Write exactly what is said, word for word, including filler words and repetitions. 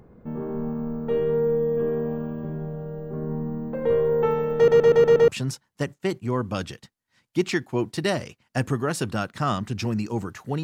Options that fit your budget. Get your quote today at Progressive dot com to join the over twenty